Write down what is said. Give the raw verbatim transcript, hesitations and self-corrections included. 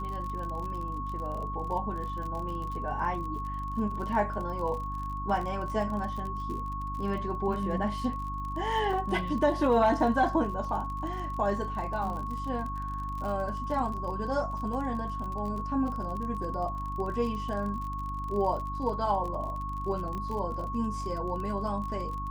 的这个农民这个伯伯或者是农民这个阿姨，他们不太可能有晚年有健康的身体，因为这个剥削、嗯、但是但是但是我完全赞同你的话，不好意思抬杠了，就是呃是这样子的，我觉得很多人的成功，他们可能就是觉得我这一生我做到了我能做的，并且我没有浪费